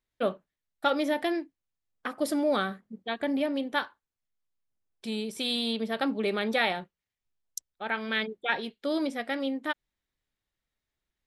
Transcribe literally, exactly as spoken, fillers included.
Loh, kalau misalkan aku semua, misalkan dia minta di si misalkan bule manca ya. Orang manca itu misalkan minta